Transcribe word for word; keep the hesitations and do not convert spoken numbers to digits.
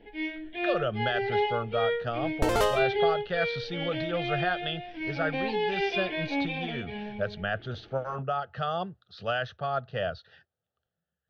Go to mattressfirm.com forward slash podcast to see what deals are happening as I read this sentence to you. That's mattressfirm.com slash podcast.